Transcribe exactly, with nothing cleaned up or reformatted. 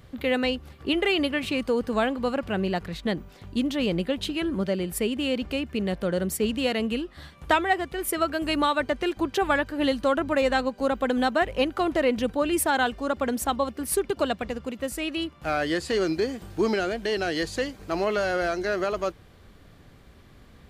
கிழமை இன்றைய நிகழ்ச்சியை தொகுத்து வழங்குபவர் பிரமிளா கிருஷ்ணன். இன்றைய நிகழ்ச்சியில் முதலில் செய்தி அறிக்கை, பின்னர் தொடரும் செய்தி அரங்கில் தமிழகத்தில் சிவகங்கை மாவட்டத்தில் குற்ற வழக்குகளில் தொடர்புடையதாக கூறப்படும் நபர் என்கவுண்டர் என்று போலீசாரால் கூறப்படும் சம்பவத்தில் சுட்டுக் கொல்லப்பட்டது குறித்த செய்தி. எஸ்ஐ வந்து பூமிநாதன், டே நான் எஸ்ஐ நம்மள அங்க வேலை பார்த்து